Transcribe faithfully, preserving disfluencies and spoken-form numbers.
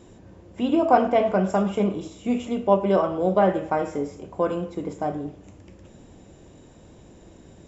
video content consumption is hugely popular on mobile devices according to the study